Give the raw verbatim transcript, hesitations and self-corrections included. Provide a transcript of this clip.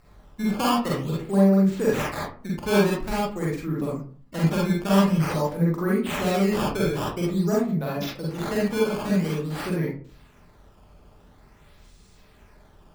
He fought them with flailing fists. He pulled a pathway through them, until he found himself in a great shrouded space that he recognized as the central assembly of the city.